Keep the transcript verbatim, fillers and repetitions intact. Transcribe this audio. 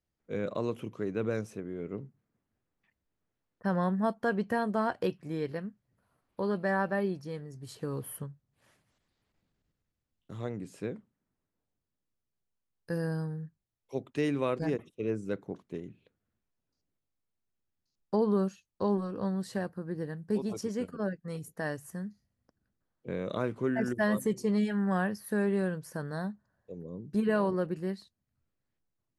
Ee, Alaturka'yı da ben seviyorum. Tamam. Hatta bir tane daha ekleyelim. O da beraber yiyeceğimiz bir şey olsun. Hangisi? Ee, Kokteyl vardı ya, çerezle kokteyl. olur, olur. Onu şey yapabilirim. O Peki da içecek güzel. olarak ne istersin? Ee, Kaç alkollü tane var. seçeneğim var? Söylüyorum sana. Tamam. Bira olabilir.